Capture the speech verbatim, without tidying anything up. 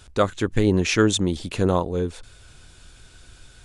Doctor Payne assures me he cannot live.